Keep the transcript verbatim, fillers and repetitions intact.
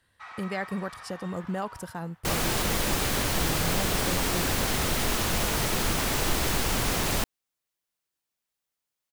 in werking wordt gezet om ook melk te gaan produceren.